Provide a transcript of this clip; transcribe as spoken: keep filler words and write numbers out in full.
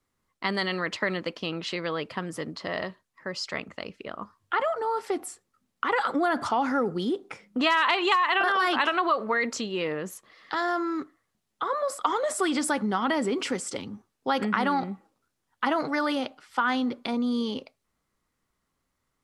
And then in Return of the King, she really comes into her strength, I feel. I don't know if it's, I don't want to call her weak. Yeah, I, yeah, I don't know. Like, I don't know what word to use. Um, almost honestly, just like not as interesting. Like mm-hmm. I don't, I don't really find any